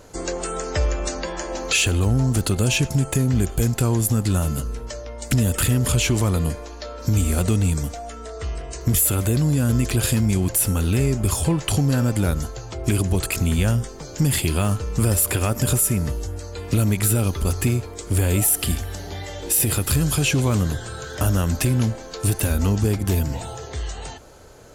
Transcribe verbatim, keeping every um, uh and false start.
שלום ותודה שפניתם לפנטהאוז נדל"ן. פנייתכם חשובה לנו. מיד עונים. משרדנו יעניק לכם ייעוץ מלא בכל תחומי הנדל"ן, לרבות קנייה, מחירה והשכרת נכסים, למגזר הפרטי והעסקי. שיחתכם חשובה לנו. אנא המתינו ותענו בהקדם.